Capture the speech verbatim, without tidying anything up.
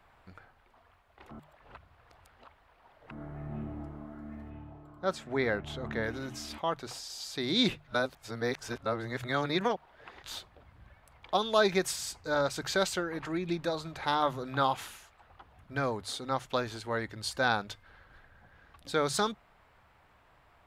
That's weird. Okay, it's hard to see. That makes it losing if you need more. Unlike its uh, successor, it really doesn't have enough nodes, enough places where you can stand. So some